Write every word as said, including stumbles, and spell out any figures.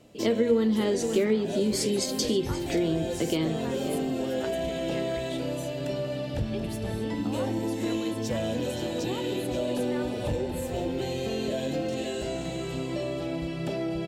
Everyone has Gary Busey's teeth dream again.